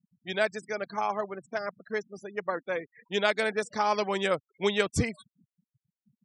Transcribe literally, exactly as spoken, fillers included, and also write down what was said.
You're not just going to call her when it's time for Christmas or your birthday. You're not going to just call her when your when your teeth